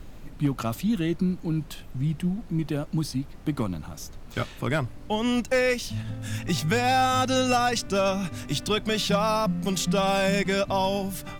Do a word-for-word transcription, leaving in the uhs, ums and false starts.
Biografie reden und wie du mit der Musik begonnen hast. Ja, voll gern. Und ich, ich werde leichter, ich drück mich ab und steige auf.